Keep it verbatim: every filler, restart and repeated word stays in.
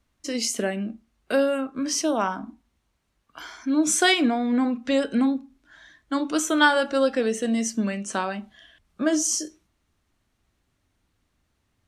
Isso é estranho. Uh, mas sei lá. Não sei, não, não, não, não me passou nada pela cabeça nesse momento, sabem? Mas...